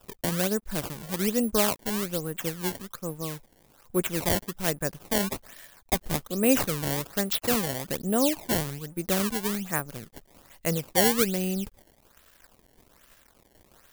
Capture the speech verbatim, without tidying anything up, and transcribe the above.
another peasant had even brought from the village of Vukovo, which was occupied by the French, a proclamation by a French general that no harm would be done to the inhabitants, and if they remained